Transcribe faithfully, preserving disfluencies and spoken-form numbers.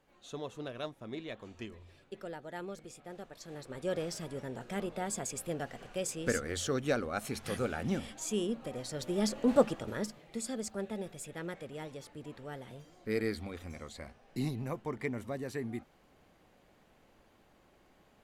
Somos una gran familia contigo. Y colaboramos visitando a personas mayores, ayudando a Cáritas, asistiendo a catequesis. Pero eso ya lo haces todo el año. Sí, pero esos días un poquito más. Tú sabes cuánta necesidad material y espiritual hay. Eres muy generosa. Y no porque nos vayas a invitar.